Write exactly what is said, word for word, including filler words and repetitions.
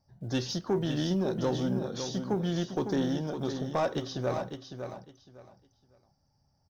Des phycobilines dans une phycobiliprotéine ne sont pas équivalents.